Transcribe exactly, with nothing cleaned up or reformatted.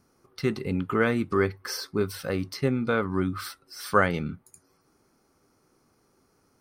Constructed in grey bricks with a timber roof frame.